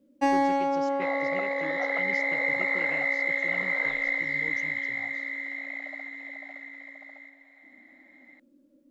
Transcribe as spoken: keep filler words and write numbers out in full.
Tots aquests aspectes negatius han estat arreplegats i fonamentats en molts mitjans.